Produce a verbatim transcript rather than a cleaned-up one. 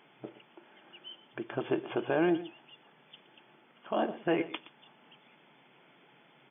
because it's a very quite thick